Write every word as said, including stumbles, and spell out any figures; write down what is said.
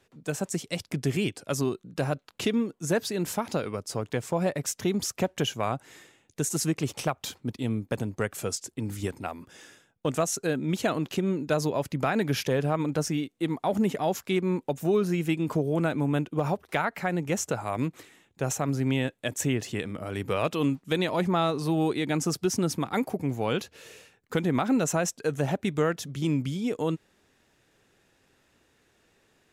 das hat sich echt gedreht. Also da hat Kim selbst ihren Vater überzeugt, der vorher extrem skeptisch war, dass das wirklich klappt mit ihrem Bed and Breakfast in Vietnam. Und was äh, Micha und Kim da so auf die Beine gestellt haben und dass sie eben auch nicht aufgeben, obwohl sie wegen Corona im Moment überhaupt gar keine Gäste haben, das haben sie mir erzählt hier im Early Bird. Und wenn ihr euch mal so ihr ganzes Business mal angucken wollt, könnt ihr machen. Das heißt The Happy Bird B and B und